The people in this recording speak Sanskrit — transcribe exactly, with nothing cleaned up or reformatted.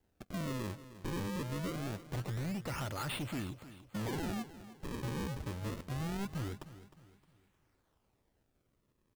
प्रतिबिम्बिकः राशिः